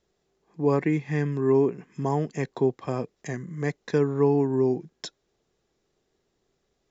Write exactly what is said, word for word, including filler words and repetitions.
Wareham Road Mount Echo Park and Mackerrow Road